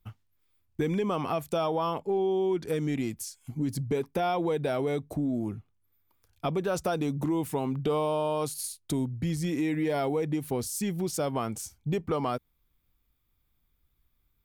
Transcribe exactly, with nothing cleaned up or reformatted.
Dem name am after one old emirate with better weather wey cool. Abuja start dey grow from dust to busy area wey dey for civil servants, diplomats,